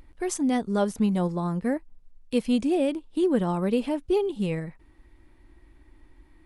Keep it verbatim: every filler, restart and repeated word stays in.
Personette loves me no longer. If he did, he would already have been here.